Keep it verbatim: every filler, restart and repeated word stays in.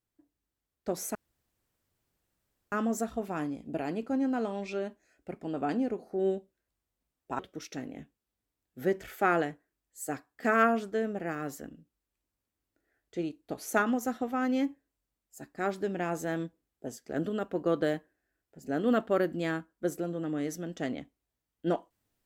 to samo zachowanie. Branie konia na ląży, proponowanie ruchu, odpuszczenie. Wytrwale, za każdym razem. Czyli to samo zachowanie, za każdym razem, bez względu na pogodę, bez względu na porę dnia, bez względu na moje zmęczenie. No,